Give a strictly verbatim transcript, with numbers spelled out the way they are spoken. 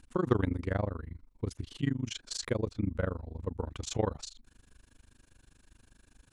Further in the gallery was the huge skeleton barrel of a Brontosaurus.